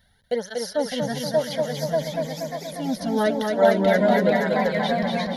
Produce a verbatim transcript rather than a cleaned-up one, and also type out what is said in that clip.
It is a social, it is a social, it seems to like to write